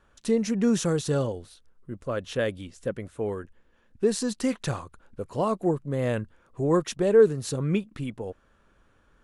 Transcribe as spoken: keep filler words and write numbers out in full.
"To introduce ourselves," replied Shaggy, stepping forward. "This is Tick-Tock, the Clockwork Man, who works better than some meat people."